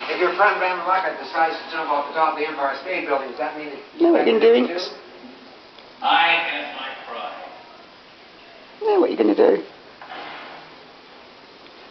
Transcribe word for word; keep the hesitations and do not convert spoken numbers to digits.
If your friend Randall Lockhart decides to jump off the top of the Empire State Building, does that mean that you know what you're doing? Do? I have my pride. You know what you're going to do.